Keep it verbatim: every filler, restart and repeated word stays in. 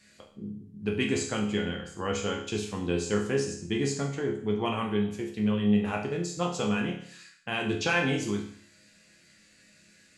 the biggest country on earth. Russia, just from the surface, is the biggest country with one hundred fifty million inhabitants, not so many. And the Chinese with